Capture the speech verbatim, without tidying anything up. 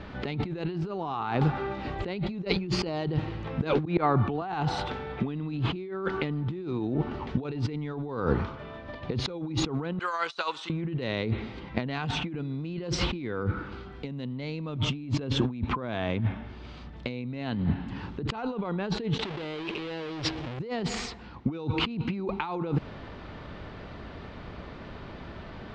Thank you that it is alive. Thank you that you said that we are blessed when we hear and do what is in your word. And so we surrender ourselves to you today and ask you to meet us here. In the name of Jesus we pray. Amen. The title of our message today is, This Will Keep You Out of